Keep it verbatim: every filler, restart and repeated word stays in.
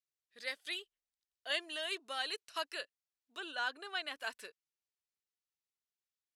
Referee, أمۍ لٲے بالہِ تھۄكہٕ۔ بہٕ لاگہٕ نہٕ وۄنۍ اتھ اتھٕ۔